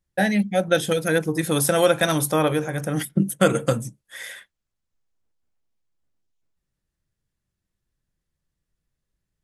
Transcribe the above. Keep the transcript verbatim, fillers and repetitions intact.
يعني محضر شوية حاجات لطيفة، بس أنا بقول لك أنا مستغرب إيه الحاجات اللي محضرها دي.